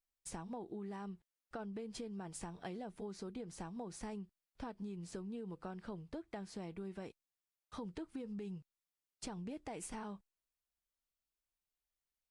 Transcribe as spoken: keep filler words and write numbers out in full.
sáng màu u lam, còn bên trên màn sáng ấy là vô số điểm sáng màu xanh, thoạt nhìn giống như một con khổng tước đang xòe đuôi vậy. Khổng tước Viêm Bình. Chẳng biết tại sao,